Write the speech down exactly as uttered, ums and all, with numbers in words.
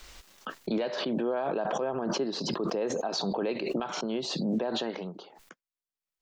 Il attribua la première moitié de cette hypothèse à son collègue Martinus Beijerinck.